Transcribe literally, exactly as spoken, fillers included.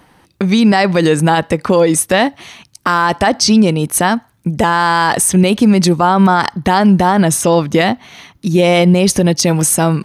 Vi najbolje znate koji ste, a ta činjenica da su neki među vama dan danas ovdje je nešto na čemu sam